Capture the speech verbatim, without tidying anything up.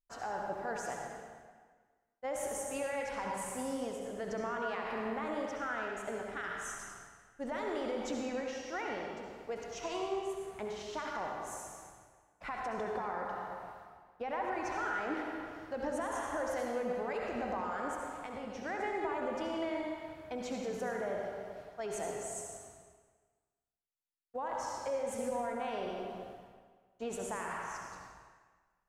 of the person. This spirit had seized the demoniac many times in the past, who then needed to be restrained with chains and shackles, kept under guard. Yet every time, the possessed person would break the bonds and be driven by the demon into deserted places. "What is your name?" Jesus asked.